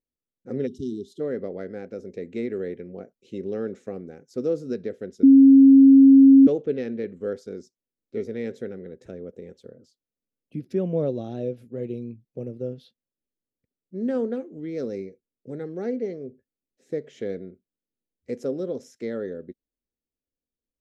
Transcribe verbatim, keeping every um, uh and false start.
I'm gonna tell you a story about why Matt doesn't take Gatorade and what he learned from that. So those are the differences. Open-ended versus there's an answer and I'm gonna tell you what the answer is. Do you feel more alive writing one of those? No, not really. When I'm writing fiction, it's a little scarier.